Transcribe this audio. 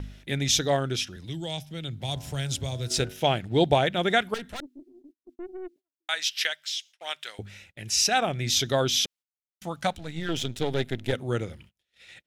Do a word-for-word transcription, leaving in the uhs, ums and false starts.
in the cigar industry. Lou Rothman and Bob Franzbaugh that said, fine, we'll buy it. Now, they got great prices. Checks pronto and sat on these cigars for a couple of years until they could get rid of them.